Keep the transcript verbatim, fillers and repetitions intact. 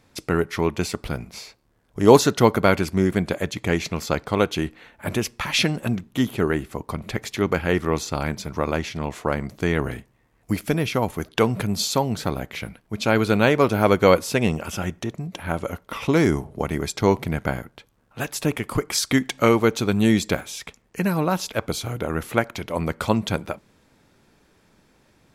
spiritual disciplines. We also talk about his move into educational psychology and his passion and geekery for contextual behavioural science and relational frame theory. We finish off with Duncan's song selection, which I was unable to have a go at singing as I didn't have a clue what he was talking about. Let's take a quick scoot over to the news desk. In our last episode, I reflected on the content that